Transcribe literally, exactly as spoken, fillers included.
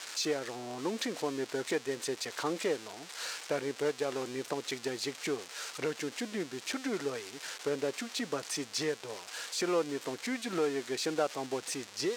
Chiarong, Longting Kwame Peke Dense Kanke Long, Dari Pejalo Nitong Chikja Jikju, Rochu Chudimbi Chudu Loi, Penda Chuchi Batsi Jedo, Silo Nitong Chuju Loi, Geshinda Tambo Tsi Je,